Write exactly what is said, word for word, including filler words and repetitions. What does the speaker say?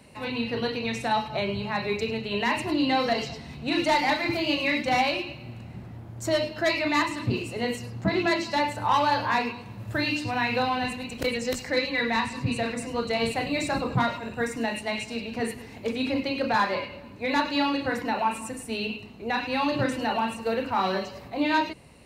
When you can look in yourself and you have your dignity, and that's when you know that you've done everything in your day to create your masterpiece. And it's pretty much, that's all I, I preach when I go and I speak to kids, is just creating your masterpiece every single day, setting yourself apart from the person that's next to you, because if you can think about it, you're not the only person that wants to succeed, you're not the only person that wants to go to college, and you're not the